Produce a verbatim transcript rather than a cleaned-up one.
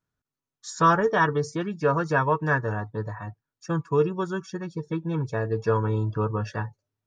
ساره در بسیاری جاها جواب ندارد بدهد، چون طوری بزرگ شده که فکر نمی‌کرده جامعه اینطور باشد.